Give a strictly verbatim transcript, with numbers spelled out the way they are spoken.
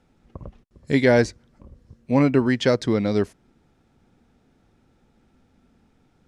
Hey guys, wanted to reach out to another